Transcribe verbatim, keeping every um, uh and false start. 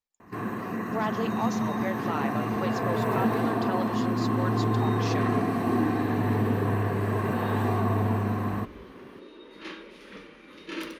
Bradley also appeared live on Kuwait's most popular television sports talk show.